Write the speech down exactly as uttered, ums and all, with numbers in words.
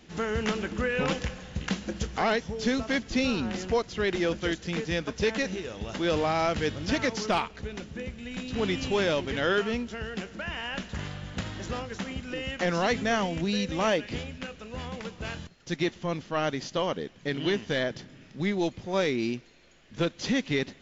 Burn on the grill. All right, two fifteen, Sports Radio thirteen ten, The Ticket. We are live at Ticket Stock twenty twelve in Irving. And right now, we'd like to get Fun Friday started. And with that, we will play The Ticket